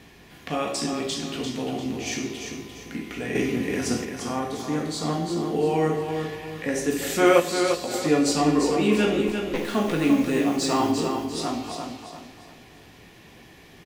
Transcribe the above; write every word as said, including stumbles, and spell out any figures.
parts in which the trombone should, should be played as a part of the ensemble, or as the first of the ensemble, or even accompanying the ensemble somehow.